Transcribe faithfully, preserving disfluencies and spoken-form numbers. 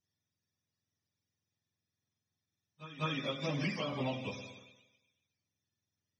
طيب التنظيف أنا بنظف.